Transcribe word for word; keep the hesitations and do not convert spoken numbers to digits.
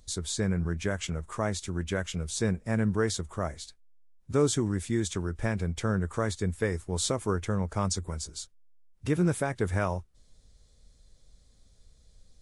of sin and rejection of Christ to rejection of sin and embrace of Christ. Those who refuse to repent and turn to Christ in faith will suffer eternal consequences. Given the fact of hell,